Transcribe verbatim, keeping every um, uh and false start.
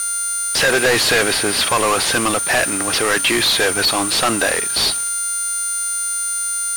Saturday services follow a similar pattern with a reduced service on Sundays.